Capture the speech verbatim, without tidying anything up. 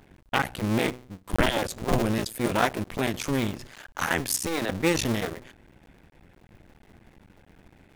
I can make grass grow in this field. I can plant trees. I'm seeing a visionary.